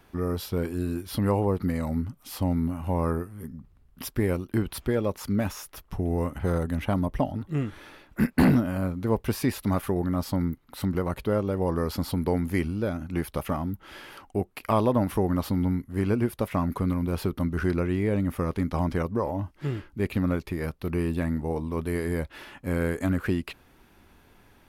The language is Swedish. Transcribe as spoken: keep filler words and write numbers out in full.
rörelse i, som jag har varit med om, som har spel, utspelats mest på högerns hemmaplan. Mm. Det var precis de här frågorna som, som blev aktuella i valrörelsen som de ville lyfta fram. Och alla de frågorna som de ville lyfta fram kunde de dessutom beskylla regeringen för att inte ha hanterat bra. Mm. Det är kriminalitet och det är gängvåld och det är eh, energi.